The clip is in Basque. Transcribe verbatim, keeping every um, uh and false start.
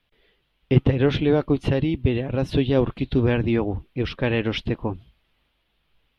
Eta erosle bakoitzari bere arrazoia aurkitu behar diogu euskara erosteko.